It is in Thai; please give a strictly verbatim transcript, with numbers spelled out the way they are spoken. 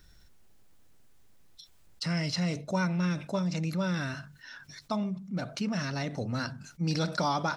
ใช่ใช่กว้างมากกว้างชนิดว่าต้องแบบที่มหาลัยผมอ่ะมีรถกอล์ฟอ่ะ